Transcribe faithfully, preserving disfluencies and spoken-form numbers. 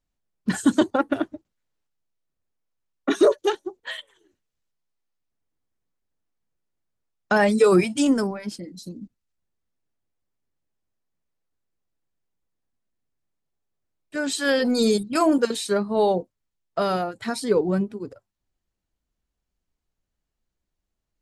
呃，有一定的危险性。就是你用的时候，呃，它是有温度的。